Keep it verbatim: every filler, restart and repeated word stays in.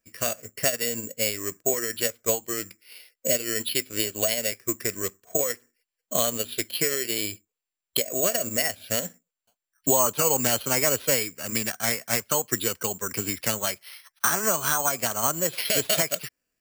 cut, cut in a reporter, Jeff Goldberg, editor-in-chief of The Atlantic, who could report on the security. What a mess, huh? Well, a total mess. And I got to say, I mean, I, I felt for Jeff Goldberg because he's kind of like, I don't know how I got on this, this text